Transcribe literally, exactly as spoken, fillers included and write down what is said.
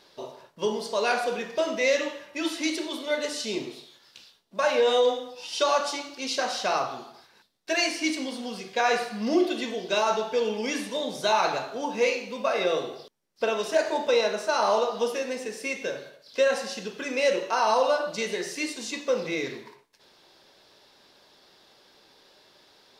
Vamos falar sobre pandeiro e os ritmos nordestinos. Baião, xote e chachado. Três ritmos musicais muito divulgados pelo Luiz Gonzaga, o rei do baião. Para você acompanhar essa aula, você necessita ter assistido primeiro a aula de exercícios de pandeiro.